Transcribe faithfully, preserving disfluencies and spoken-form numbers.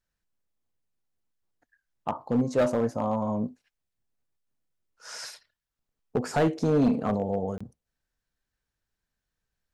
あ、こんにちは、沙織さん。僕最近、あの、